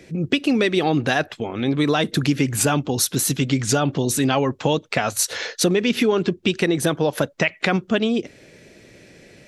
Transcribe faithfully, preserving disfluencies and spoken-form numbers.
Picking maybe on that one, and we like to give examples, specific examples in our podcasts. So maybe if you want to pick an example of a tech company